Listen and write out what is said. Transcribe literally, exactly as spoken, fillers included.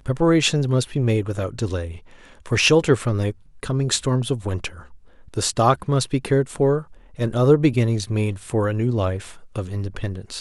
Preparations must be made without delay for shelter from the coming storms of winter. The stock must be cared for, and other beginnings made for a new life of independence.